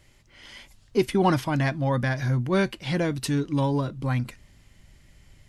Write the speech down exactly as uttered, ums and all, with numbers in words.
If you want to find out more about her work, head over to Lola Blank.